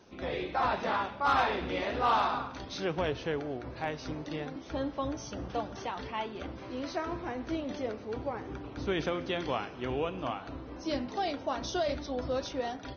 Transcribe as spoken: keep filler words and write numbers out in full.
给大家拜年啦！智慧税务开新篇，春风行动笑开颜，营商环境减福管，税收监管有温暖，减退缓税组合拳。